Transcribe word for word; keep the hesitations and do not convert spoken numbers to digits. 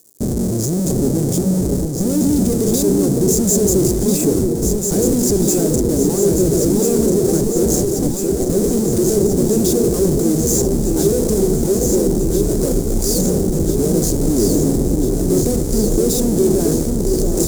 Zinc is very detection of diseases is crucial. Iron sensors can monitor the environmental factors, helping detect potential outbreaks, alerting health authorities. Protecting patient data